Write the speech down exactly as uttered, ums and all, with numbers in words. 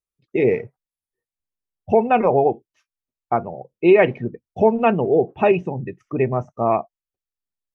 で、こんなのを、あの、エーアイ に聞くんで、こんなのを Python で作れますか？